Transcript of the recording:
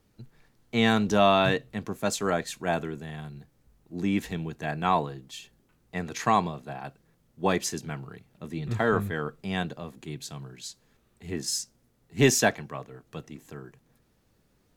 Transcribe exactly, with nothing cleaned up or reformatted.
And uh, and Professor X, rather than leave him with that knowledge and the trauma of that, wipes his memory of the entire mm-hmm. affair and of Gabe Summers, his his second brother, but the third.